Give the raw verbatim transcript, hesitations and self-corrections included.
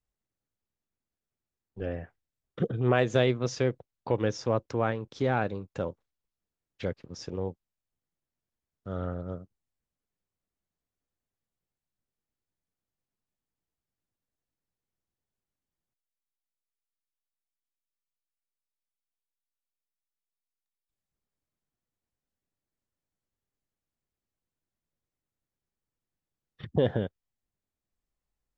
É. Mas aí você começou a atuar em que área, então? Já que você não. Ah,